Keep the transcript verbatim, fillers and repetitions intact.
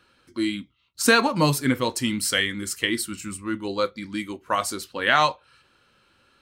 They said what most N F L teams say in this case, which is we will let the legal process play out.